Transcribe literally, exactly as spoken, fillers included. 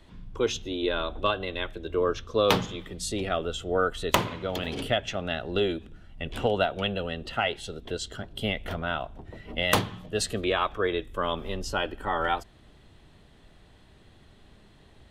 push the uh, button in after the door is closed, you can see how this works. It's going to go in and catch on that loop and pull that window in tight so that this can't come out. And this can be operated from inside the car or out.